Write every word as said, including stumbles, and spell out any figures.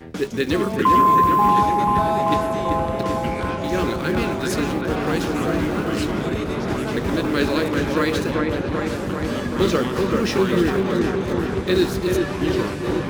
They, they never, they never, they never, young, I made a decision for Christ when I was I committed my life to Christ. Those are crucial years. It is, it is,